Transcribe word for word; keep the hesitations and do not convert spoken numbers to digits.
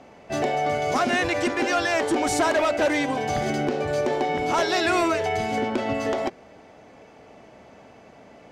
Bwana ni kimbilio letu, msaada wa karibu. Hallelujah.